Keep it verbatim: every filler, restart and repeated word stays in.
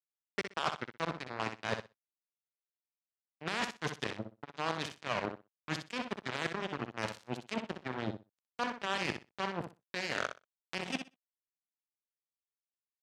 Something like that. Masterson was on the show, was interviewing, I believe it was Masterson, was interviewing some guy at some fair, and he